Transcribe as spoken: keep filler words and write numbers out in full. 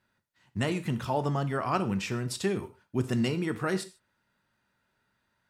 Now you can call them on your auto insurance too with the Name Your Price.